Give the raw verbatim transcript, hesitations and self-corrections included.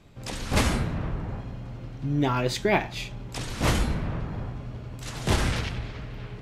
Not a scratch.